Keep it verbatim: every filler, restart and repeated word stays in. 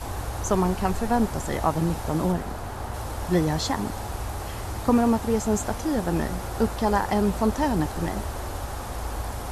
som man kan förvänta sig av en nittonåring. Blir jag känd? Kommer de att resa en staty över mig? Uppkalla en fontän efter mig?